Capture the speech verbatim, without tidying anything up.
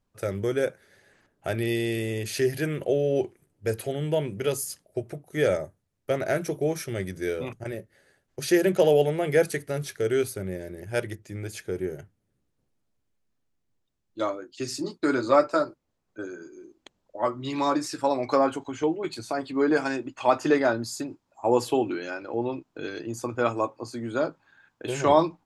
zaten. Böyle hani şehrin o betonundan biraz kopuk ya. Ben en çok o hoşuma gidiyor. Hı. Hani o şehrin kalabalığından gerçekten çıkarıyor seni yani. Her gittiğinde çıkarıyor. Ya kesinlikle öyle zaten, e, abi mimarisi falan o kadar çok hoş olduğu için sanki böyle hani bir tatile gelmişsin havası oluyor yani. Onun e, insanı ferahlatması güzel. E, Değil şu mi? an